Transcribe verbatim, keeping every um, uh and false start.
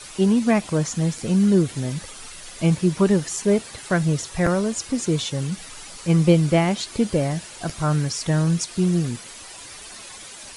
any recklessness in movement, and he would have slipped from his perilous position and been dashed to death upon the stones beneath.